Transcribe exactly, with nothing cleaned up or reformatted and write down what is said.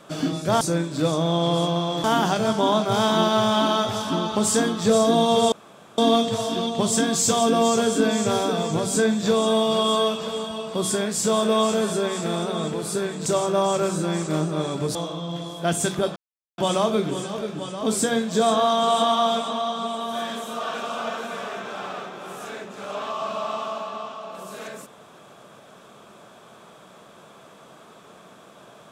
قاسم جان قهرمانم حسین جان حسین سالار زینب حسین جان حسین سالار زینب حسین سالار زینب دستت بیاد بالا بگو حسین جان